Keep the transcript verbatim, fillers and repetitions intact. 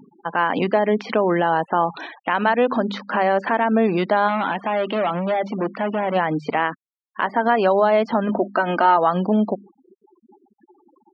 아가 유다를 치러 올라와서 라마를 건축하여 사람을 유다 왕 아사에게 왕래하지 못하게 하려 한지라. 아사가 여호와의 전 곡간과 왕궁 곡